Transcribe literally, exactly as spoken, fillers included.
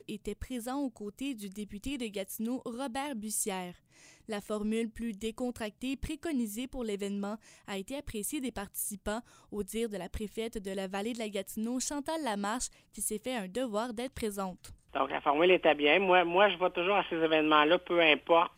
était présent aux côtés du député de Gatineau, Robert Bussière. La formule plus décontractée préconisée pour l'événement a été appréciée des participants, au dire de la préfète de la Vallée de la Gatineau, Chantal Lamarche, qui s'est fait un devoir d'être présente. Donc, la formule était bien. Moi, moi, je vais toujours à ces événements-là, peu importe